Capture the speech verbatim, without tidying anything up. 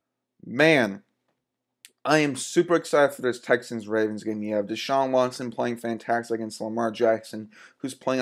Man, I am super excited for this Texans-Ravens game. You have Deshaun Watson playing fantastic against Lamar Jackson, who's playing